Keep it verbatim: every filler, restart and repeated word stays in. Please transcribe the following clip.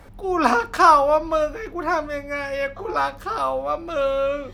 กูรักเขาว่ามึงให้กูทำยังไงอะกูรักเขาว่ามึง